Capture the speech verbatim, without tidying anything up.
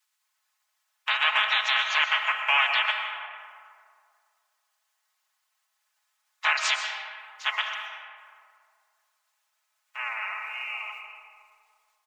แต่ถ้ามันจะใช้ใช้เป็นคนป้อนใช่ไหมแปดสิบใช่ไหม